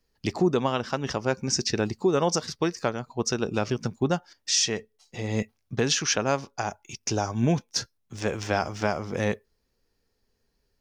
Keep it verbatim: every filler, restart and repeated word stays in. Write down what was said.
ליכוד אמר על אחד מחברי הכנסת של הליכוד, אני לא רוצה להכניס פוליטיקה, אני רק רוצה להעביר את הנקודה, שבאיזשהו שלב ההתלהמות,